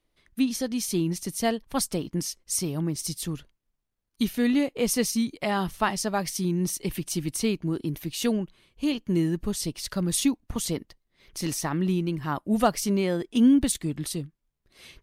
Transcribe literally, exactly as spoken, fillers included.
viser de seneste tal fra Statens Serum Institut. Ifølge S S I er Pfizer-vaccinens effektivitet mod infektion helt nede på seks komma syv procent. Til sammenligning har uvaccineret ingen beskyttelse.